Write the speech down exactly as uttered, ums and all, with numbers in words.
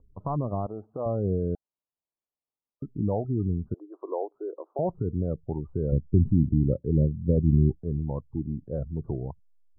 Og fremadrettet, så øh, i lovgivningen, så de kan få lov til at fortsætte med at producere benzinbiler, eller hvad de nu end måtte putte i af motorer.